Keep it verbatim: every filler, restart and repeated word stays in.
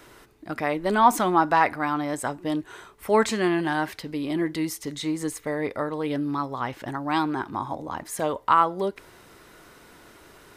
Okay, then also my background is I've been fortunate enough to be introduced to Jesus very early in my life and around that my whole life. So I look